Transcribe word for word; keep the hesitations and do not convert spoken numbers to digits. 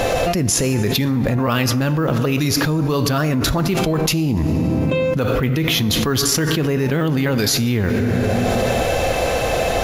did say that June and Rise member of Ladies Code will die in twenty fourteen. The predictions first circulated earlier this year.